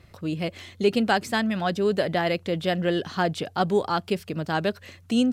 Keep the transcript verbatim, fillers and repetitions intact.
हुई है। लेकिन पाकिस्तान में मौजूद डायरेक्टर जनरल हज अबू आकिफ के मुताबिक तीन